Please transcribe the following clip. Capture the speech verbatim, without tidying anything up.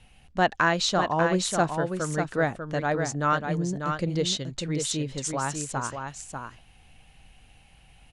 But I shall but always I shall suffer always from suffer regret from that regret I was not in a condition to receive his last sigh.